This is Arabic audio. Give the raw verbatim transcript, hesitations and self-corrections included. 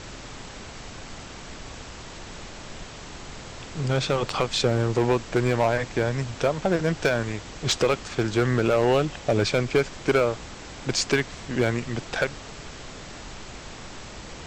باشا ما تخافش، يعني نظبط الدنيا معاك. يعني انت اهم حاجة ان انت يعني اشتركت في الجيم الاول، علشان في ناس كتيرة بتشترك، يعني بتحب